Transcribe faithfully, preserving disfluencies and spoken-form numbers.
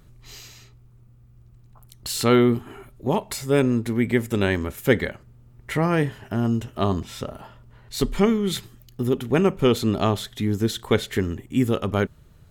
So, what then do we give the name of figure? Try and answer. Suppose that when a person asked you this question, either about